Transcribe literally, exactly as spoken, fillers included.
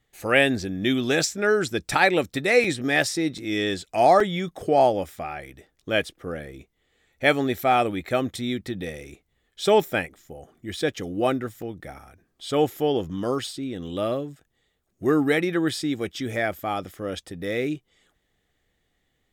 Friends and new listeners, the title of today's message is, Are You Qualified? Let's pray. Heavenly Father, we come to you today so thankful. You're such a wonderful God, so full of mercy and love. We're ready to receive what you have, Father, for us today.